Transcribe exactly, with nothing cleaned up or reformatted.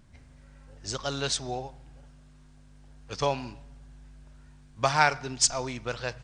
زقلسو اتوم بحر دمتساوي برخت